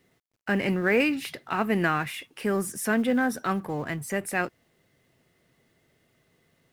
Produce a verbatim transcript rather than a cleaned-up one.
An enraged Avinash kills Sanjana's uncle and sets out